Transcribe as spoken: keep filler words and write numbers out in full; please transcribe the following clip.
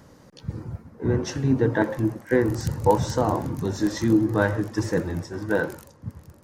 Eventually the title Prince of Sam was assumed by his descendants as well.